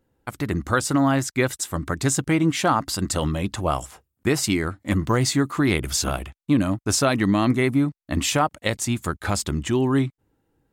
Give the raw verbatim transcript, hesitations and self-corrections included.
Crafted in personalized gifts from participating shops until May twelfth. This year, embrace your creative side. You know, the side your mom gave you, and shop Etsy for custom jewelry,